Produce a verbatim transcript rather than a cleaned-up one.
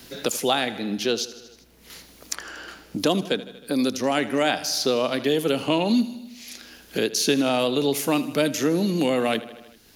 the flag and just dump it in the dry grass. So I gave it a home. It's in our little front bedroom where I